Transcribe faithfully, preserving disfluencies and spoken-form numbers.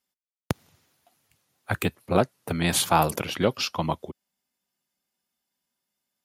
Aquest plat també es fa a altres llocs com a cuit.